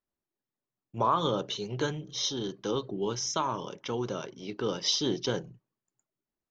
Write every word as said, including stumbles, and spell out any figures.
马尔平根是德国萨尔州的一个市镇。